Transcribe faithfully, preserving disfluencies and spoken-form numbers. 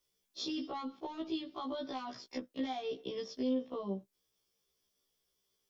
She brought fourteen former dogs to play in the swimming pool.